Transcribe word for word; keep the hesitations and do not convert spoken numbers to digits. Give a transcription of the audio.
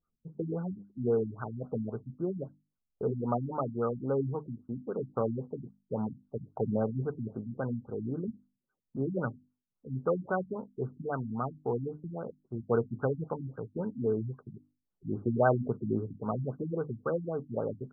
Este viaje le dejaba comer su piedra. El hermano mayor le dijo que sí, pero solo por, por- por comer ese platillo tan increíble. Y bueno, en todo caso, es que la mamá, por, esa- eh, por escuchar esa conversación, le dijo que le hiciera algo, que le dijo que tomara la piedra, se fuera y que la